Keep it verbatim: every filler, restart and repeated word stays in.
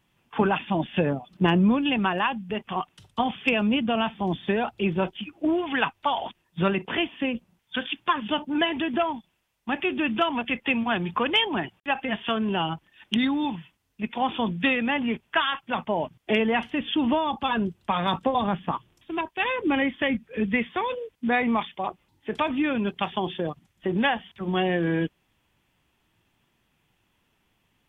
pour l'ascenseur. Mais le monde, les malades, d'être enfermés dans l'ascenseur et ils ouvrent la porte. Ils ont les pressés. Je suis pas votre main dedans. Moi, t'es dedans, moi, t'es témoin. Je me connais, moi. La personne, là, il ouvre, il prend son deux mains, il casse la porte. Et elle est assez souvent en panne par rapport à ça. Ce matin, ben, elle essaye de descendre, ben, il ne marche pas. C'est pas vieux, notre ascenseur. C'est neuf, au moins... Euh,